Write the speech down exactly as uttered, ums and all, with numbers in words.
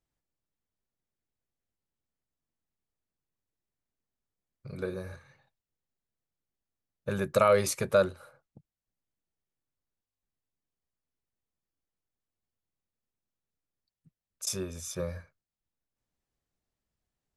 El de, el de Travis, ¿qué tal? Sí, sí, sí.